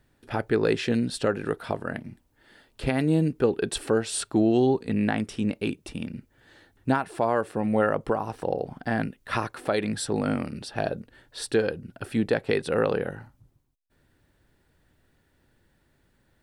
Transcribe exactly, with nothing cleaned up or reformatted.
population started recovering. Canyon built its first school in nineteen eighteen, not far from where a brothel and cockfighting saloons had stood a few decades earlier.